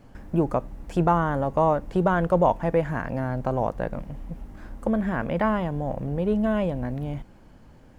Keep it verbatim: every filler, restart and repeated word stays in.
อยู่กับที่บ้านแล้วก็ที่บ้านก็บอกให้ไปหางานตลอดแต่ก็มันหาไม่ได้อะหมอมันไม่ได้ง่ายอย่างนั้นไง